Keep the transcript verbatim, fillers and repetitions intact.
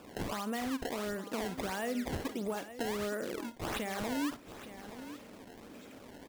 comment or, or judge what they were sharing.